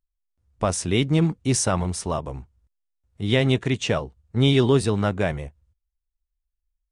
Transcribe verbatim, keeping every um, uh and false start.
Последним и самым слабым. Я не кричал, не елозил ногами.